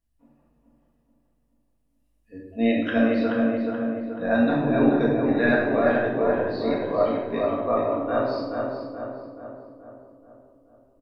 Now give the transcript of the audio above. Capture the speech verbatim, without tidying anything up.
اثنين خمسة خمسة خمسة لأنه يوجد إله واحد واحد صيت واحد بين الله والناس